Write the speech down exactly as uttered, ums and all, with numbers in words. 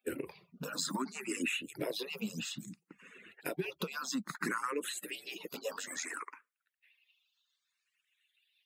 byl zvonivější, mazlivější a byl to jazyk království, v němž žil.